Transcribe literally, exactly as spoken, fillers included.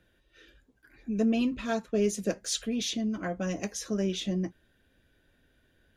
The main pathways of excretion are by exhalation.